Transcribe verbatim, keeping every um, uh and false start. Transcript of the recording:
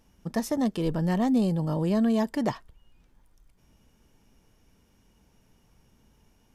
持たせなければならねえのが親の役だ。